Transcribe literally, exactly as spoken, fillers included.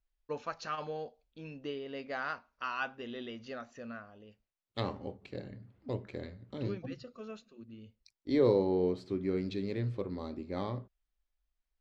lo facciamo in delega a delle leggi nazionali. Ah, ok, ok. Ah, Tu in- invece cosa studi? Io studio ingegneria informatica